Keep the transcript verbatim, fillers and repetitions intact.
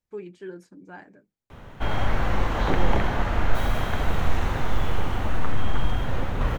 不一致的存在的。